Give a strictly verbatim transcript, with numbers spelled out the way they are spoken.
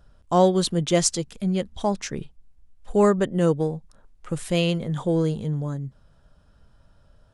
All was majestic and yet paltry, poor but noble, profane and holy in one.